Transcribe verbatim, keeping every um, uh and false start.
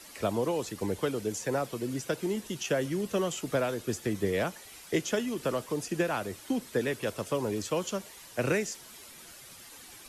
clamorosi come quello del Senato degli Stati Uniti ci aiutano a superare questa idea e ci aiutano a considerare tutte le piattaforme dei social res-